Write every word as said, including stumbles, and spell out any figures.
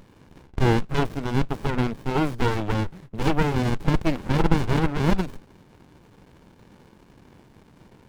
So most of the liquor store employees, they were, they were taking all the whole room.